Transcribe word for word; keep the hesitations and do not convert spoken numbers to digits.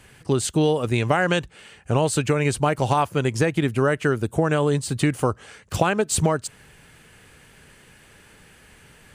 School of the Environment. And also joining us, Michael Hoffman, Executive Director of the Cornell Institute for Climate Smart